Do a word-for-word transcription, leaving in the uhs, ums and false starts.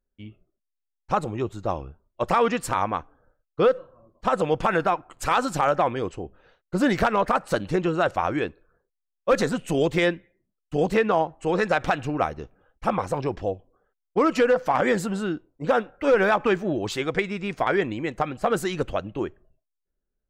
他怎么又知道了？哦，他会去查嘛？可是他怎么判得到？查是查得到，没有错。可是你看哦，他整天就是在法院，而且是昨天，昨天哦，昨天才判出来的，他马上就 po。我就觉得法院是不是？你看，对了要对付我，写个 P T T， 法院里面他们他们是一个团队，